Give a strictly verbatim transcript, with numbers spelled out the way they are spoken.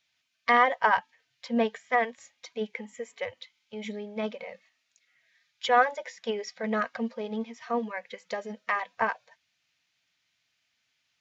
Add up, to make sense, to be consistent, usually negative. John's excuse for not completing his homework just doesn't add up.